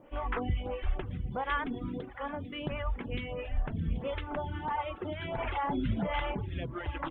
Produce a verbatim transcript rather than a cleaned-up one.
away, but I know it's gonna be okay. It's like this, I say.